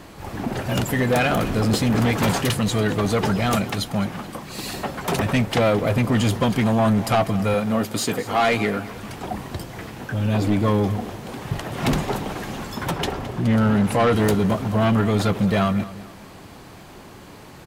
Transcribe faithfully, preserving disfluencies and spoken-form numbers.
I haven't figured that out. It doesn't seem to make much difference whether it goes up or down at this point. I think uh, I think we're just bumping along the top of the North Pacific High here, and as we go nearer and farther, the barometer goes up and down.